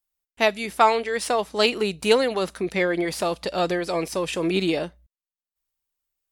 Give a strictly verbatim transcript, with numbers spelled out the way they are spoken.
Have you found yourself lately dealing with comparing yourself to others on social media?